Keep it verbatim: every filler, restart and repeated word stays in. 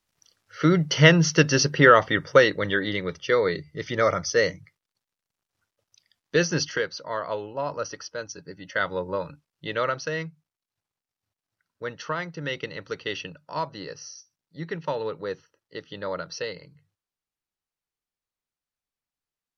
Food tends to disappear off your plate when you're eating with Joey, if you know what I'm saying. Business trips are a lot less expensive if you travel alone. You know what I'm saying? When trying to make an implication obvious, you can follow it with, if you know what I'm saying.